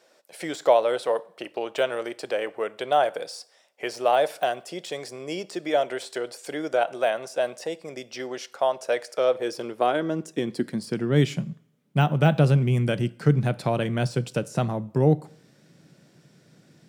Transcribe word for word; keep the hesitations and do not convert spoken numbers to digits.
Few scholars or people generally today would deny this. His life and teachings need to be understood through that lens and taking the Jewish context of his environment into consideration. Now, that doesn't mean that he couldn't have taught a message that somehow broke